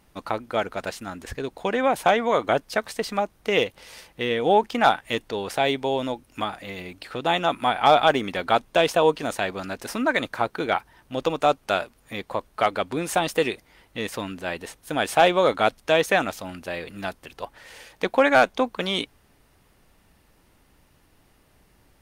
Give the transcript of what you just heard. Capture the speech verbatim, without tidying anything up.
核がある形なんですけど、これは細胞が合着してしまって、えー、大きな、えっと、細胞の、まあえー、巨大な、まあ、ある意味では合体した大きな細胞になって、その中に核がもともとあった、えー、核が分散している、えー、存在です。つまり細胞が合体したような存在になっていると。でこれが特に